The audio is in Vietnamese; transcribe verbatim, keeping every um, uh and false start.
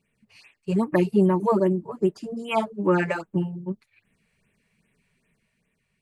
Thì lúc đấy thì nó vừa gần gũi với thiên nhiên, vừa được